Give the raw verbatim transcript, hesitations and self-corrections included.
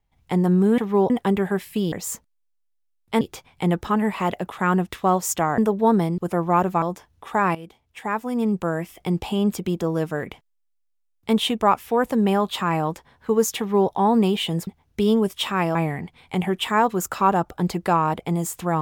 and the moon rolled under her feet, and, and upon her head a crown of twelve stars. And the woman with a rod of iron cried, traveling in birth and pain to be delivered. And she brought forth a male child, who was to rule all nations, being with child iron, and her child was caught up unto God and his throne.